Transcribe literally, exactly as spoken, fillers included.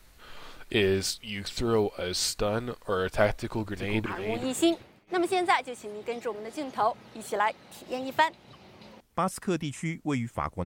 is you throw a stun or a tactical grenade. 耳目一新。那么现在就请您跟着我们的镜头一起来体验一番。巴斯克地区位于法国